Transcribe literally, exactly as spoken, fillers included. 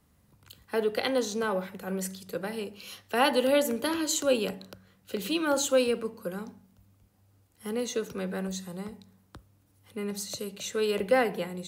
هادو كأن الجناوح متاع المسكيتو باهي. فهادو الهيرز متاعها شويه في الفيميل شويه بكره. هنا شوف ما يبانوش هنا هنا نفس الشيء شويه رقاق يعني